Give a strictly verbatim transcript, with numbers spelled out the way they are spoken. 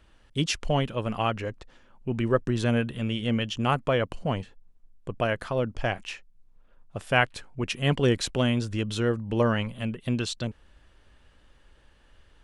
Each point of an object will be represented in the image not by a point, but by a colored patch, a fact which amply explains the observed blurring and indistinct